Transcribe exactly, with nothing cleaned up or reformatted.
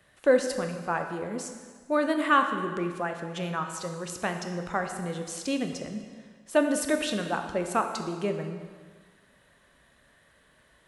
First twenty-five years, more than half of the brief life of Jane Austen, were spent in the parsonage of Steventon. Some description of that place ought to be given.